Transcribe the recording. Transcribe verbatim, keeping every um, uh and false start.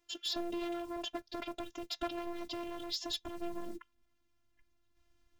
S'observien alguns vectors repartits per la imatge i les restes per diamant.